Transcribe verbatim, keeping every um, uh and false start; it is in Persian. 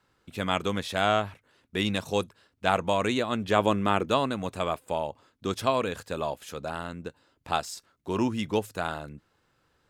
که مردم شهر بین خود درباره آن جوانمردان متوفا دچار اختلاف شدند، پس گروهی گفتند